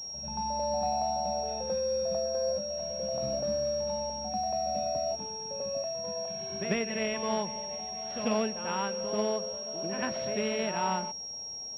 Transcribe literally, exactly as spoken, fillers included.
Vedremo soltanto una sfera